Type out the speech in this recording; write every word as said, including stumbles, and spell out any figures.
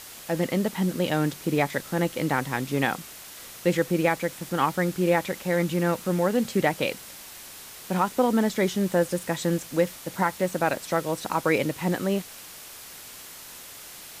of an independently owned pediatric clinic in downtown Juneau. Glacier Pediatrics has been offering pediatric care in Juneau for more than two decades. But hospital administration says discussions with the practice about its struggles to operate independently